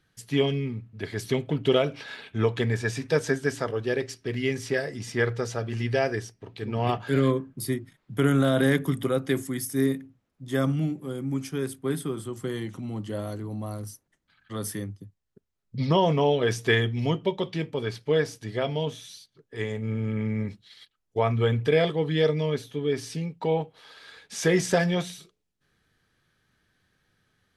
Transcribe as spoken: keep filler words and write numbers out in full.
gestión, de gestión cultural, lo que necesitas es desarrollar experiencia y ciertas habilidades, porque Ok, no ha, pero sí, pero en la área de cultura te fuiste ya mu- eh, mucho después o eso fue como ya algo más reciente. no, no, este, muy poco tiempo después, digamos, en, cuando entré al gobierno estuve cinco, seis años